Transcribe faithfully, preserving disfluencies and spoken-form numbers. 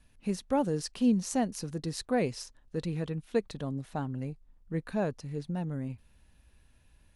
His brother's keen sense of the disgrace that he had inflicted on the family recurred to his memory.